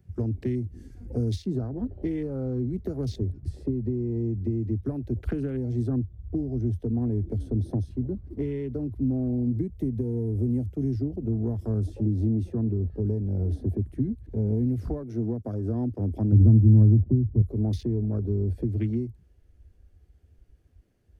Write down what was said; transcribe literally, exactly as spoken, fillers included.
planté euh, six arbres et euh, huit herbacées. C'est des, des, des plantes très allergisantes pour justement les personnes sensibles. Et donc mon but est de venir tous les jours, de voir euh, si les émissions de pollen euh, s'effectuent. Euh, une fois que je vois par exemple, on prend l'exemple du noisetier qui a commencé au mois de février,